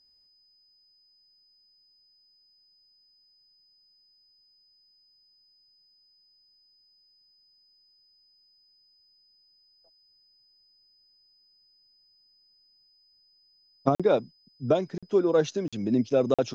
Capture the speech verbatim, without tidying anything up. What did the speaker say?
Kanka ben kripto ile uğraştığım için benimkiler daha çok